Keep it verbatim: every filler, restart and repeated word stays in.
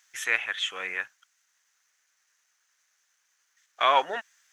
ساحر شوية. آه، مم